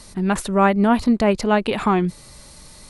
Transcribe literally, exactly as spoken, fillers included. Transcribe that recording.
I must ride night and day till I get home.